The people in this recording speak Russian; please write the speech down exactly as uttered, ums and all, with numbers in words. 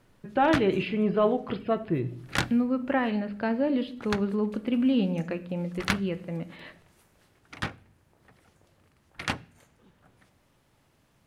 Талия еще не залог красоты. Ну, вы правильно сказали, что злоупотребление какими-то диетами.